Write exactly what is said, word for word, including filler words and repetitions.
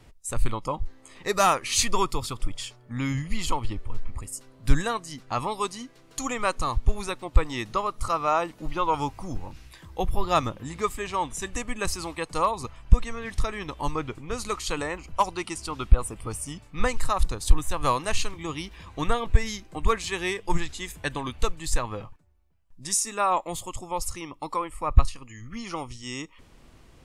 Ça fait longtemps. Et bah, je suis de retour sur Twitch, le huit janvier pour être plus précis. De lundi à vendredi, tous les matins pour vous accompagner dans votre travail ou bien dans vos cours. Au programme League of Legends, c'est le début de la saison quatorze, Pokémon Ultra Lune en mode Nuzlocke Challenge, hors de question de perdre cette fois-ci, Minecraft sur le serveur Nation Glory, on a un pays, on doit le gérer, objectif être dans le top du serveur. D'ici là, on se retrouve en stream encore une fois à partir du huit janvier.